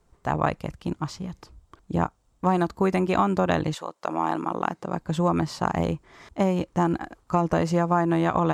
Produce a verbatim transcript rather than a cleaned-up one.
tämä vaikeatkin asiat. Ja vainot kuitenkin on todellisuutta maailmalla, että vaikka Suomessa ei, ei tämän kaltaisia vainoja ole,